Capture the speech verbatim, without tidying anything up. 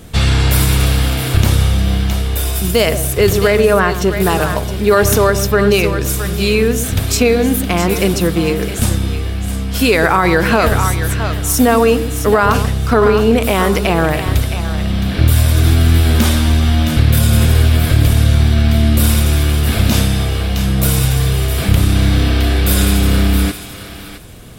This is Radioactive Metal, your source for news, views, tunes, and interviews. Here are your hosts, Snowy, Rock, Corrine, and Aaron.